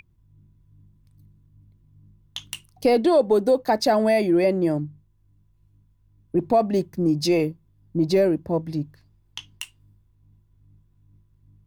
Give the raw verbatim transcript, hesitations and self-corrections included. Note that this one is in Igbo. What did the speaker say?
Kedu obodo kacha nwee uranium? Republic Niger, Niger Republic.